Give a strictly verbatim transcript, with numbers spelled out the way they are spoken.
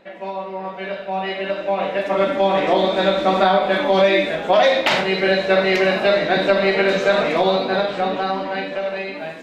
forty, minute forty, hit from forty, hold it, then up, jump out, then forty, then forty, seventy minutes, seventy minutes, seventy, then seventy minutes, seventy, hold it, then up, jump down, nine seventy, nine